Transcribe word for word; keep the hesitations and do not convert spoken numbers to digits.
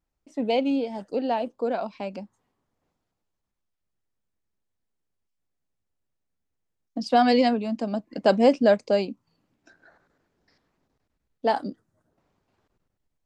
في بالي هتقول لعيب كرة او حاجة. مش فاهمة ليه نابليون. طب ما... طب هتلر طيب. لا.